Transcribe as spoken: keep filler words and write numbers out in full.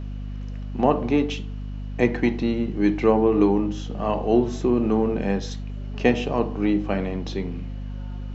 Mortgage equity withdrawal loans are also known as cash out refinancing